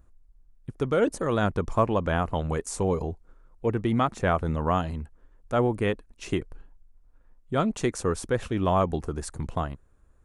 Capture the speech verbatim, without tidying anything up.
If the birds are allowed to puddle about on wet soil, or to be much out in the rain, they will get chip. Young chicks are especially liable to this complaint.